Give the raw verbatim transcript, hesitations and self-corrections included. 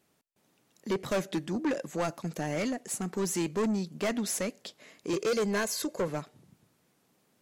L'épreuve de double voit quant à elle s'imposer Boni Gadusek et Elena Suková.